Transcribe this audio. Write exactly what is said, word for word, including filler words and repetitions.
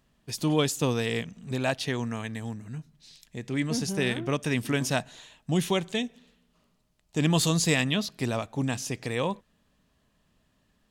estuvo esto de, del H uno N uno, ¿no? Eh, tuvimos uh-huh. este brote de influenza muy fuerte. Tenemos once años que la vacuna se creó.